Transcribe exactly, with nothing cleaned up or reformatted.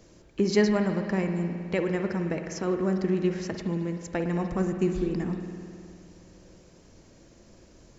it's just one of a kind and that will never come back. So I would want to relive such moments, but in a more positive way now.